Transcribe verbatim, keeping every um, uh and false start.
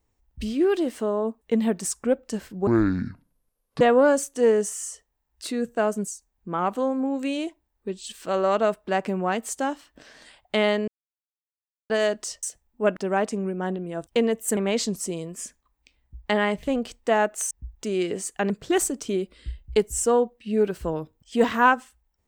beautiful in her descriptive way. There was this two thousands Marvel movie, which a lot of black and white stuff, and that's what the writing reminded me of in its animation scenes. And I think that's this an implicity. It's so beautiful. You have